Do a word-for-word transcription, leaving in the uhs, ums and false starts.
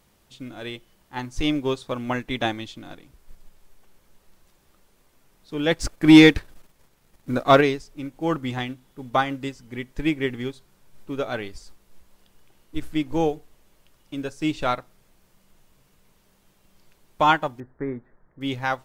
array, and same goes for multi-dimension array. So let's create the arrays in code behind to bind these grid three grid views to the arrays. If we go in the C sharp part of this page, we have